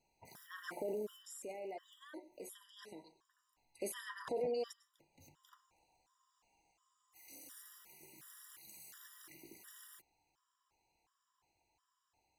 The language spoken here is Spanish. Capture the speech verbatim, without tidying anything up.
La mejor universidad de la vida es la vieja. Es la mejor universidad.